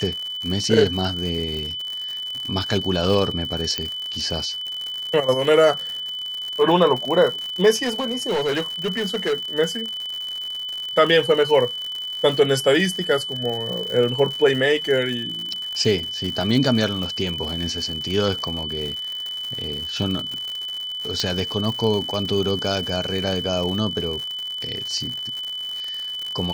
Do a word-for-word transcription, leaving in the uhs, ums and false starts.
¿viste? Messi sí. es más de más calculador, me parece, quizás. Maradona era, era una locura. Messi es buenísimo, o sea, yo, yo pienso que Messi también fue mejor, tanto en estadísticas como el mejor playmaker y... Sí, sí, también cambiaron los tiempos en ese sentido, es como que eh, yo no, o sea, desconozco cuánto duró cada carrera de cada uno, pero eh, sí, como